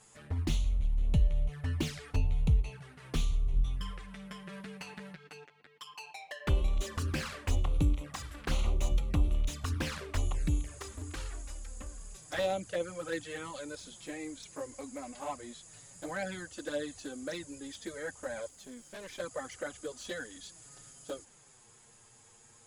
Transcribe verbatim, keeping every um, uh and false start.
Hey, I'm Kevin with A G L, and this is James from Oak Mountain Hobbies, and we're out here today to maiden these two aircraft to finish up our scratch build series. So